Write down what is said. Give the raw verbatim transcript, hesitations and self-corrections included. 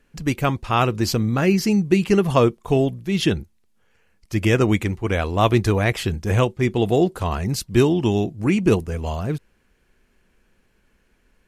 to become part of this amazing beacon of hope called Vision. Together we can put our love into action to help people of all kinds build or rebuild their lives